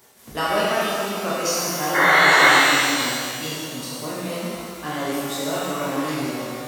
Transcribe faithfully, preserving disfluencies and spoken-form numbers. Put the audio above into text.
La web ha tingut un paper central en la construcció i, conseqüentment, en la difusió del programa lliure.